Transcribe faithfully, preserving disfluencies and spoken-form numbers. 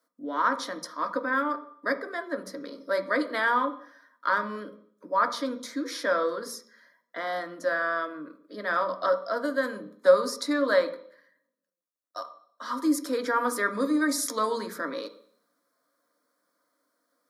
watch and talk about, recommend them to me. Like right now, I'm watching two shows, and um, you know, uh, other than those two, like uh, all these K-dramas, they're moving very slowly for me.